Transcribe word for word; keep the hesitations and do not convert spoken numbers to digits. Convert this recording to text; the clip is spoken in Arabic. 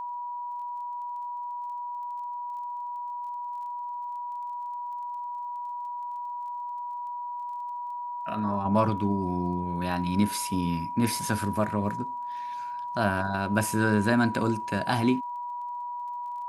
انا برضو يعني نفسي نفسي اسافر بره برضو. آه بس زي ما انت قلت اهلي